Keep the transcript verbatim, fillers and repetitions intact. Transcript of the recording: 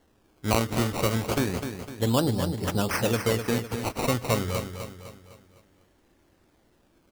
nineteen seventy. The monument is now celebrated at São Paulo.